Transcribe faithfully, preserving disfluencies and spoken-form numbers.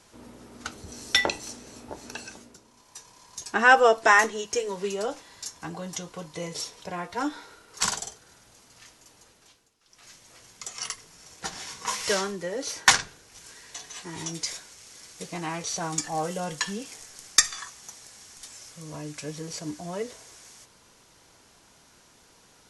I have a pan heating over here. I'm going to put this paratha. Turn this and you can add some oil or ghee. So I'll drizzle some oil.